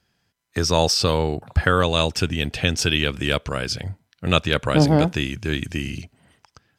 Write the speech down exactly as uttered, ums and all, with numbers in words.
is also parallel to the intensity of the uprising, or not the uprising, mm-hmm. but the the the